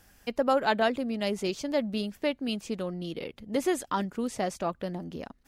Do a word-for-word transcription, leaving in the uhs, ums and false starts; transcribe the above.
myth about adult immunization that being fit means you don't need it. This is untrue, says Doctor Nangia.